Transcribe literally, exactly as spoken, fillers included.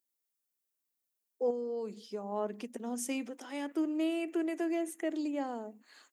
ओह यार! कितना सही बताया तूने, तूने तो गेस कर लिया।